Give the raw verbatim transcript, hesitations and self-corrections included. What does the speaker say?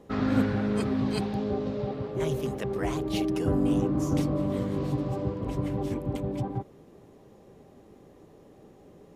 I think the brat should go next.